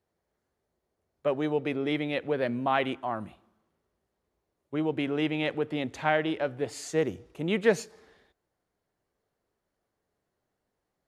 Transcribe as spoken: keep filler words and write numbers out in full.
but we will be leaving it with a mighty army. We will be leaving it with the entirety of this city. Can you just